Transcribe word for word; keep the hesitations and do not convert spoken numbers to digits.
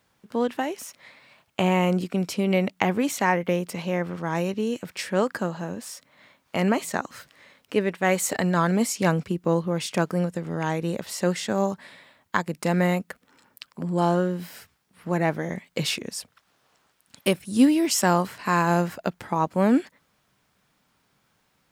advice. And you can tune in every Saturday to hear a variety of Trill co-hosts and myself give advice to anonymous young people who are struggling with a variety of social, academic, love, whatever issues. If you yourself have a problem